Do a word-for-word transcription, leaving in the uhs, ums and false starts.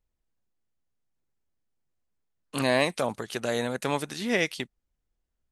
É, então, porque daí ele vai ter uma vida de rei aqui.